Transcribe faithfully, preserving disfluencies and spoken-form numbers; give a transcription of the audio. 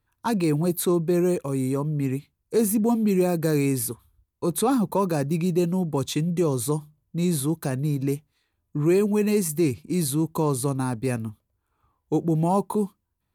a ga-enweta obere ọyịyọ mmiri, ezigbo mmiri agaghị ezo. Otu ahụ ka ọ ga-adịgide n'ụbọchị ndị ọzọ n'izuụka niile ruo Wenesde izuụka ọzọ na-abịanụ. Okpomọkụ